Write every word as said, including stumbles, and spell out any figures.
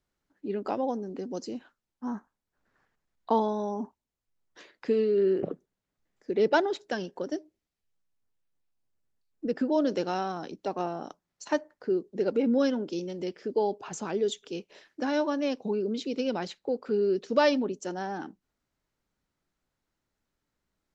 이름 까먹었는데 뭐지? 아, 어, 그, 그 레바논 식당이 있거든? 근데 그거는 내가 이따가 사, 그 내가 메모해 놓은 게 있는데 그거 봐서 알려줄게. 근데 하여간에 거기 음식이 되게 맛있고 그 두바이몰 있잖아.